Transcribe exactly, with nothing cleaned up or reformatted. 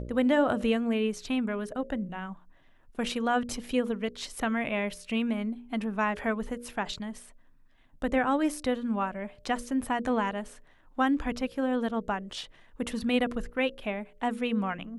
The window of the young lady's chamber was opened now, for she loved to feel the rich summer air stream in and revive her with its freshness. But there always stood in water, just inside the lattice, one particular little bunch, which was made up with great care every morning.